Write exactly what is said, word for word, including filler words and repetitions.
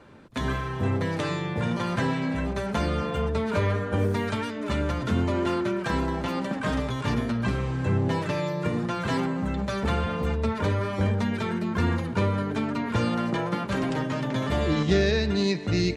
Γεννήθηκα